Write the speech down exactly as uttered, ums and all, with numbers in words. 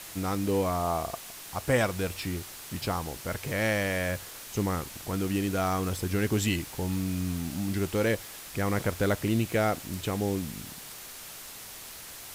andando a, a perderci, diciamo, perché insomma quando vieni da una stagione così con un giocatore che ha una cartella clinica, diciamo,